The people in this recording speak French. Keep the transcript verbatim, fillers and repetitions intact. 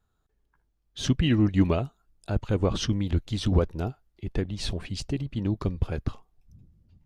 Suppiluliuma, après avoir soumis le Kizzuwatna, établit son fils Telipinu comme prêtre.